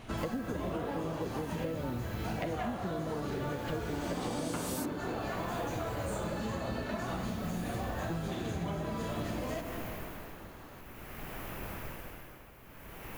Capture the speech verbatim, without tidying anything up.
If you could understand what you're saying, and if you can imagine her taking such a medicine.